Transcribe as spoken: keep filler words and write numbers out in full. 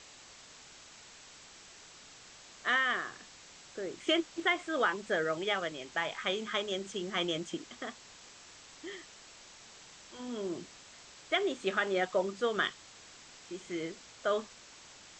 啊，对，现在是王者荣耀的年代，还还年轻，还年轻。嗯，这样你喜欢你的工作嘛？其实都